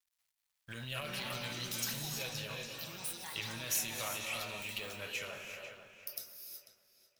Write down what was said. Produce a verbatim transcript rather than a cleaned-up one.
Le miracle économique immédiat est menacé par l'épuisement du gaz naturel.